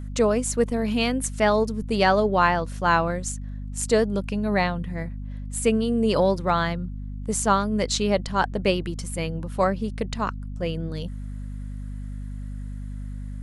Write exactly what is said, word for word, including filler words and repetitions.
Joyce, with her hands filled with the yellow wildflowers, stood looking around her, singing the old rhyme, the song that she had taught the baby to sing before he could talk plainly.